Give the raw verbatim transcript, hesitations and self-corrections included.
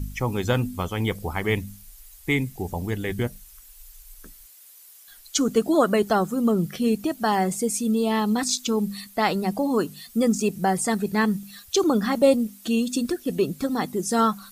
cho người dân và doanh nghiệp của hai bên. Tin của phóng viên Lê Tuyết. Chủ tịch Quốc hội bày tỏ vui mừng khi tiếp bà Cecilia Malmström tại nhà Quốc hội nhân dịp bà sang Việt Nam, chúc mừng hai bên ký chính thức Hiệp định Thương mại Tự do